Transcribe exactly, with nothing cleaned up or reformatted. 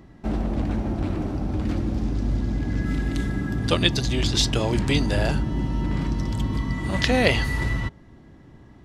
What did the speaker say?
Don't need to use the store, we've been there. Okay.